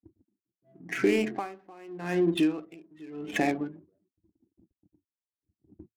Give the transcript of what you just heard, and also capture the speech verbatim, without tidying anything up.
three five five nine zero eight zero seven.